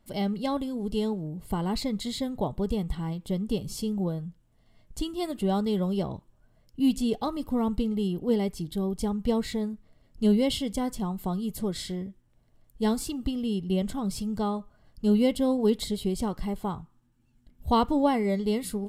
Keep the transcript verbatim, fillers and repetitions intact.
F M 一零五点五 法拉盛之声广播电台整点新闻。今天的主要内容有：预计 Omicron 病例未来几周将飙升，纽约市加强防疫措施；阳性病例连创新高，纽约州维持学校开放；华埠万人联署